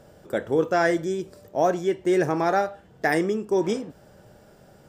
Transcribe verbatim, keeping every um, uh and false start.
कठोरता आएगी और ये तेल हमारा टाइमिंग को भी